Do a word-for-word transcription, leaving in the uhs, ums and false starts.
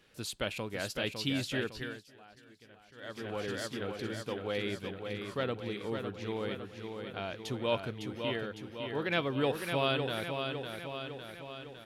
the special guest. The special I teased guest. your I appearance teased last week, and I'm sure everyone sure is, you know, doing the wave and incredibly, incredibly overjoyed uh, to welcome you here. We're going to have a real fun, uh, fun, uh, fun, uh, fun, uh,